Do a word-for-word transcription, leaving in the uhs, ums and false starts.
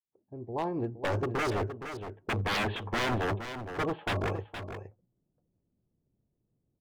And blinded by the blizzard, the blizzard, the boy scrambled for the subway.